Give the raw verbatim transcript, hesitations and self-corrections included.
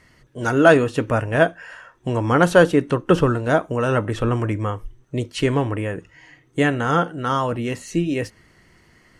நல்லா யோசிச்சு பாருங்கள். உங்கள் மனசாட்சியை தொட்டு சொல்லுங்கள், உங்களால் அப்படி சொல்ல முடியுமா? நிச்சயமாக முடியாது. ஏன்னா நான் ஒரு எஸ்சி எஸ்